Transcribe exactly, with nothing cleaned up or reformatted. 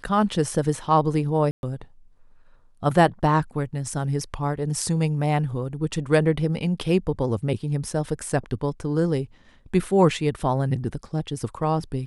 conscious of his hobbledehoyhood, of that backwardness on his part in assuming manhood which had rendered him incapable of making himself acceptable to Lily before she had fallen into the clutches of Crosbie.